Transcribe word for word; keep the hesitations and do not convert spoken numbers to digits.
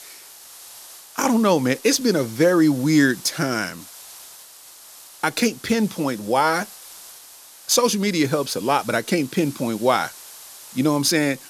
I don't know, man. It's been a very weird time. I can't pinpoint why. Social media helps a lot, but I can't pinpoint why. You know what I'm saying?